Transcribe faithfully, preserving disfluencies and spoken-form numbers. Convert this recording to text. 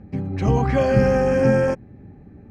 Talking.